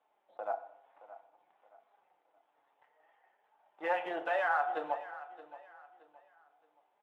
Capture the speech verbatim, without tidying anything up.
سلام. De har givet bager til mig.